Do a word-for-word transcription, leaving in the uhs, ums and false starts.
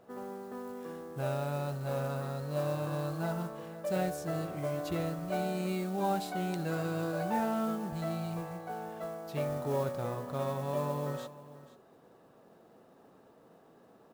啦啦啦啦，再次遇见你，我喜乐洋溢。经过祷告后。